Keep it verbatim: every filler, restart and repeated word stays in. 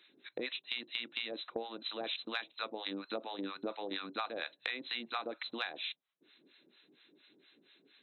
https colon slash slash www dot at ac dot slash